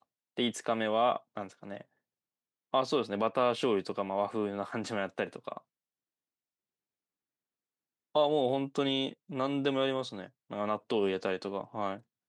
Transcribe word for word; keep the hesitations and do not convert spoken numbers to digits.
で、いつかめは、なんですかね。あ、そうですね。バター醤油とか、まあ和風な感じもやったりとか。あ、もう本当に何でもやりますね。なんか納豆を入れたりとか。はい。